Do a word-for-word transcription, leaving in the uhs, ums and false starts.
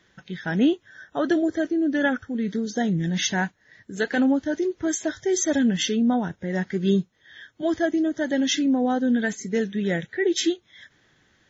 خاني او د معتادینو د راټولېدو ځایونه نشته، ځکه نو معتادین په سختۍ سره نشي مواد پیدا کوي. معتادینو ته د نشي موادو نه رسیدل دوی اړ کړي چې